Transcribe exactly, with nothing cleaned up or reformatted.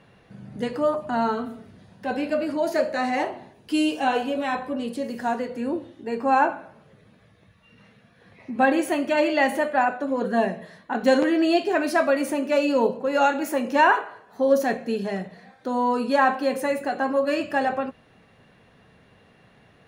देखो आ, कभी कभी हो सकता है कि आ, ये मैं आपको नीचे दिखा देती हूँ। देखो आप, बड़ी संख्या ही लय प्राप्त हो रहा है। अब जरूरी नहीं है कि हमेशा बड़ी संख्या ही हो, कोई और भी संख्या हो सकती है। तो ये आपकी एक्सरसाइज खत्म हो गई। कल अपन